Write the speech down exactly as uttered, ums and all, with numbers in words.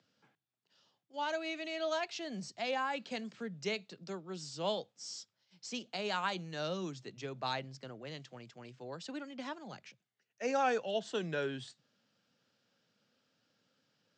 Why do we even need elections? A I can predict the results. See, A I knows that Joe Biden's going to win in twenty twenty-four, so we don't need to have an election. A I also knows